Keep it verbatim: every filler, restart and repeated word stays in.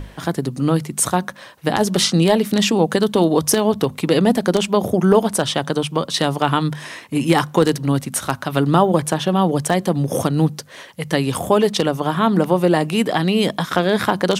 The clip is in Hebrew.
לקחת את בנו את יצחק, ואז בשנייה לפני שהוא עוקד אותו, הוא עוצר אותו, כי באמת הקדוש ברוך הוא לא רצה שהקדוש ברוך, שאברהם יעקוד את בנו את יצחק, אבל מה הוא רצה שמה? הוא רצה את המוכנות, את היכולת של אברהם לבוא ולהגיד, אני אחריך הקדוש